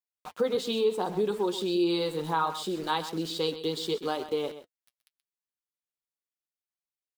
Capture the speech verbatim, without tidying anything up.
pretty she is, how beautiful she is, and how she nicely shaped and shit like that.